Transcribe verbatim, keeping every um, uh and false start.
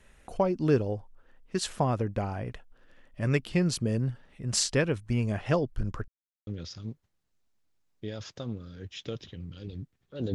Quite little, his father died, and the kinsman, instead of being a help and protection. Sanmıyorsam bir hafta mı? üç dört gün mü? Öyle, öyle